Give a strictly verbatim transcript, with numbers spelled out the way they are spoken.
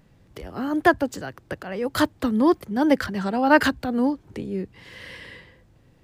であんたたちだったからよかったのって、なんで金払わなかったのっていう